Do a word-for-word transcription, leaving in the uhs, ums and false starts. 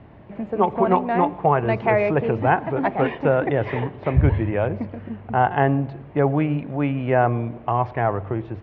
Not, qu not, no? not quite no as, as slick as that, but, okay. but uh, yeah, some, some good videos. uh, and yeah, we, we um, ask our recruiters